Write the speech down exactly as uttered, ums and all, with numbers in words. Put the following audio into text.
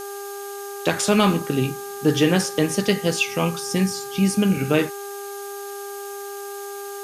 Taxonomically, the genus "Ensete" has shrunk since Cheesman revived